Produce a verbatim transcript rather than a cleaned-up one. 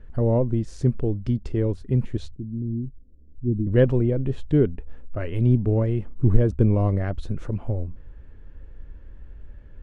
How all these simple details interested me will be readily understood by any boy who has been long absent from home.